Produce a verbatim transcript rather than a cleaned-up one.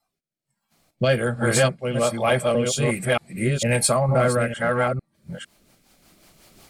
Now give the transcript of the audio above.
Later, we simply let life proceed in its own direction.